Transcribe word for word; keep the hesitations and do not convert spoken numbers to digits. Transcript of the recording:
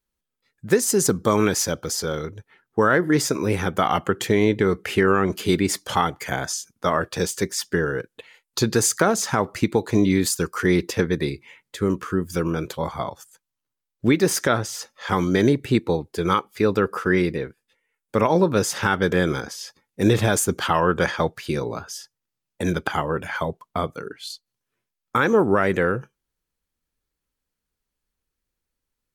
This is a bonus episode where I recently had the opportunity to appear on Katie's podcast, The Artistic Spirit, to discuss how people can use their creativity to improve their mental health. We discuss how many people do not feel they're creative, but all of us have it in us, and it has the power to help heal us and the power to help others. I'm a writer,